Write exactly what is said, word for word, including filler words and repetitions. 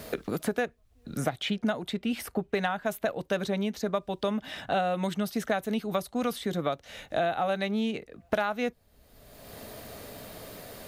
chcete začít na určitých skupinách a jste otevřeni třeba potom uh, možnosti zkrácených úvazků rozšiřovat, uh, ale není právě